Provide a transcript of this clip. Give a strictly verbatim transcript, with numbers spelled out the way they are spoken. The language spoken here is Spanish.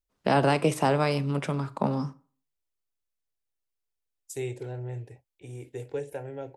La verdad que salva y es mucho más cómodo. Sí, totalmente. Y después también me